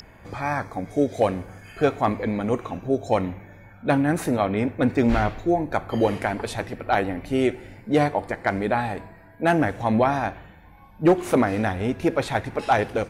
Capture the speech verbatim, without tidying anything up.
ภาคของผู้คนเพื่อความเป็นมนุษย์ของผู้คนดังนั้นสิ่งเหล่านี้มันจึงมาพ่วงกับกระบวนการประชาธิปไตยอย่างที่แยกออกจากกันไม่ได้นั่นหมายความว่ายุคสมัยไหนที่ประชาธิปไตยเติบ